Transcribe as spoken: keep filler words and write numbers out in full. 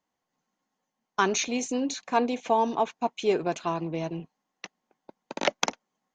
Anschließend kann die Form auf Papier übertragen werden.